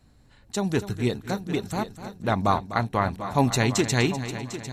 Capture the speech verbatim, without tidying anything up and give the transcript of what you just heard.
trong việc thực hiện các biện pháp đảm bảo an toàn phòng cháy chữa cháy.